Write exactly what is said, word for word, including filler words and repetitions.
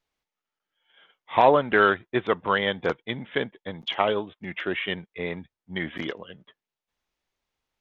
Hollander is a brand of infant and child nutrition in New Zealand.